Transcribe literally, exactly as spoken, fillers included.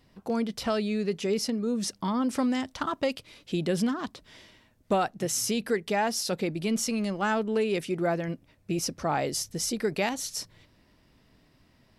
I'm going to tell you that Jason moves on from that topic. He does not. But the secret guests, okay, begin singing loudly if you'd rather be surprised. The secret guests,